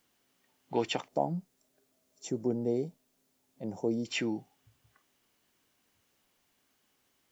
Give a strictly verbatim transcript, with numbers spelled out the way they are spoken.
Goh Chok Tong, Chew Boon Lay and Hoey Choo.